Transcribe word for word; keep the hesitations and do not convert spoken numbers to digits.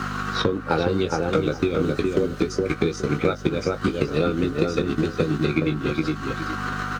Son arañas relativamente fuertes que crecen rápidas, rápidas, generalmente se alimentan de grillos.